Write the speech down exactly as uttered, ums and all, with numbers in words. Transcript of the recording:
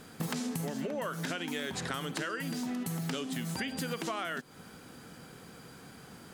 For more cutting-edge commentary, go to feet to the fire